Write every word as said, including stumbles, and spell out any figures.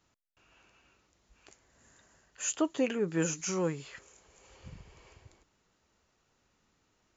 что ты любишь джой